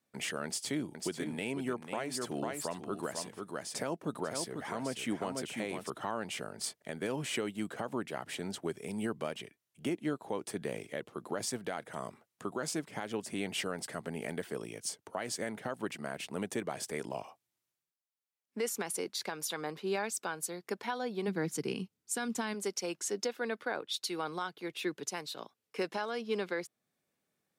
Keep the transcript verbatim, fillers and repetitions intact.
insurance too with the Name Your Price tool from Progressive. Tell Progressive how much you want to pay for car insurance, and they'll show you coverage options within your budget. Get your quote today at Progressive dot com. Progressive Casualty Insurance Company and Affiliates. Price and coverage match limited by state law. This message comes from N P R sponsor Capella University. Sometimes it takes a different approach to unlock your true potential. Capella University.